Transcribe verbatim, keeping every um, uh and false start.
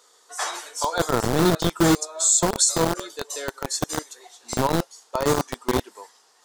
However, many degrade so slowly that they are considered non-biodegradable.